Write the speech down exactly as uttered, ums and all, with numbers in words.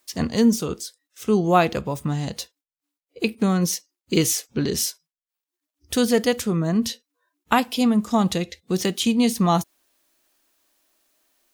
and insults flew right above my head. Ignorance is bliss. To their detriment, I came in contact with a genius master